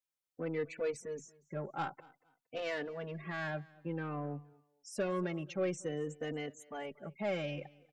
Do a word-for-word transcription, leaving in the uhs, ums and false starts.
when your choices go up. And when you have, you know, so many choices, then it's like, okay,